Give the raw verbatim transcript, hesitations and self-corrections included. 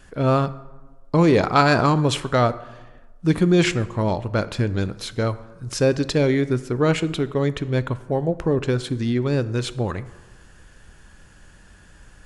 Uh, oh yeah, I almost forgot. The commissioner called about ten minutes ago and said to tell you that the Russians are going to make a formal protest to the U N this morning.